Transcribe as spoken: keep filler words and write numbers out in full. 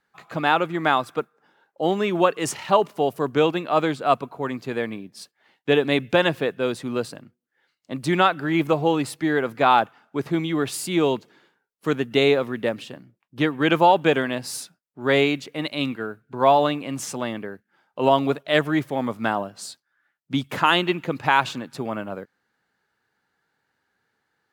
come out of your mouths, but only what is helpful for building others up according to their needs, that it may benefit those who listen. And do not grieve the Holy Spirit of God, with whom you were sealed for the day of redemption. Get rid of all bitterness, rage, and anger, brawling and slander, along with every form of malice. Be kind and compassionate to one another,